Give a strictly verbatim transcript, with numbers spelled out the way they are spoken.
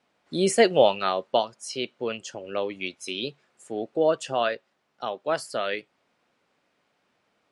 意式和牛薄切半松露魚子、苦菠菜、牛骨髓